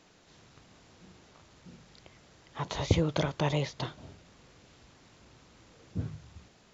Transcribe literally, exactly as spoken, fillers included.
отсоси у тракториста